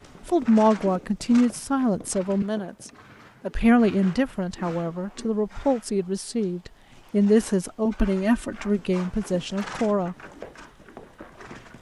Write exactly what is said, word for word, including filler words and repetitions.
Old Magua continued silent several minutes, apparently indifferent, however, to the repulse he had received in this his opening effort to regain possession of Cora.